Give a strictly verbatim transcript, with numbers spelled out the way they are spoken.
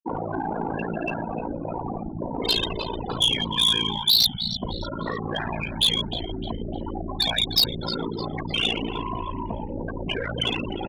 You lose round two. Tight.